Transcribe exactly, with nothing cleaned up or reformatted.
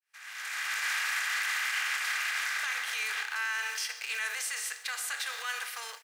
Thank you. And, you know, this is just such a wonderful